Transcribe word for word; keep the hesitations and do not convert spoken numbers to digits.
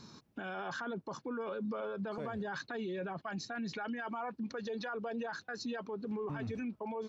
خلک په خپل دغه باندې اخته دي د افغانستان اسلامي امارت په جنجال باندې اخته سي یا په مهاجرین په موضوع